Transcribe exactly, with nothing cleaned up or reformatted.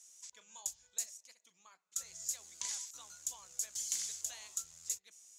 Come on, let's get to my place. Shall we have some fun? Baby, the thing, check the